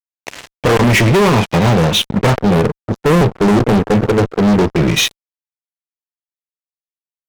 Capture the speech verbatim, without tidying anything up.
Per la majoria de les vegades, Wagner ho feia polit en contra del punt d'ofici.